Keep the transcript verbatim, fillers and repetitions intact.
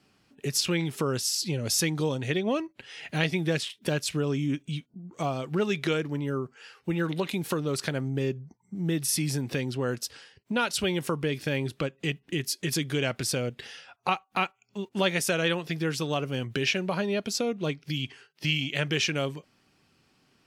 it's swinging for a, you know, a single and hitting one. And I think that's, that's really, uh, really good when you're, when you're looking for those kind of mid, mid season things where it's not swinging for big things, but it, it's, it's a good episode. I, I, like I said, I don't think there's a lot of ambition behind the episode, like the, the ambition of